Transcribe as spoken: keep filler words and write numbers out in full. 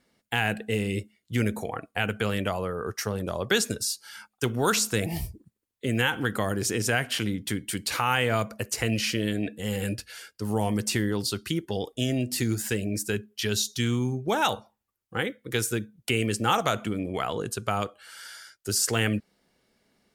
at a unicorn, at a billion dollar or trillion dollar business. The worst thing in that regard is, is actually to, to tie up attention and the raw materials of people into things that just do well, right? Because the game is not about doing well. It's about the slam